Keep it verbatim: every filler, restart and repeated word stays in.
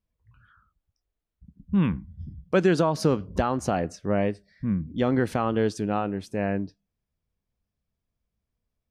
Hmm. But there's also downsides, right? Hmm. Younger founders do not understand